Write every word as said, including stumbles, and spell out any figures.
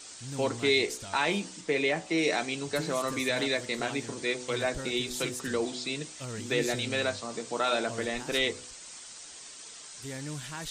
Porque hay peleas que a mí nunca se van a olvidar y la que más disfruté fue la que hizo el closing del anime de la segunda temporada, la pelea entre